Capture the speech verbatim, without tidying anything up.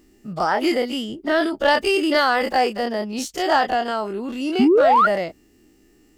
ಬಾಲ್ಯದಲ್ಲಿ ನಾನು ಪ್ರತಿದಿನ ಆಡ್ತಾ ಇದ್ದ ನನ್ನ ಇಷ್ಟದ ಆಟನ ಅವರು ರೀಮೇಕ್ ಮಾಡಿದ್ದಾರೆ.